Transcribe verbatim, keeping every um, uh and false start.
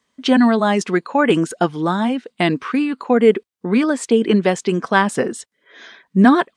generalized recordings of live and pre-recorded real estate investing classes, not